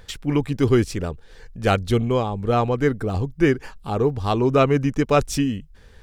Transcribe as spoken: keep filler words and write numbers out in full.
পুলকিত হয়েছিলাম, যার জন্য আমরা আমাদের গ্রাহকদের আরও ভালো দামে দিতে পারছি।